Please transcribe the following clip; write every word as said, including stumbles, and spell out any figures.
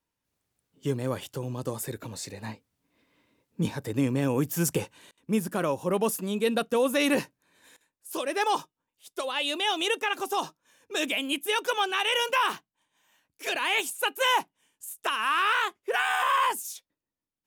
夢は人を惑わせるかもしれない。見果てぬ夢を追い続け、自らを滅ぼす人間だって大勢いる。それでも人は夢を見るからこそ無限に強くもなれるんだ。くらえ必殺スターフラッシュ。